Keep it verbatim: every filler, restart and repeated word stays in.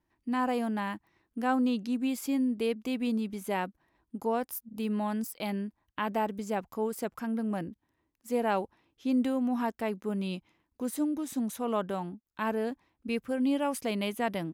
नारायणआ गावनि गिबिसिन देब देबीनि बिजाब, ग'ड्स, डिम'न्स एन्ड आदार बिजाबखौ सेबखांदोंमोन, जेराव हिन्दू महाकाब्यनि गुसुं गुसुं सल' दं आरो बेफोरनि रावस्लायनाय जादों।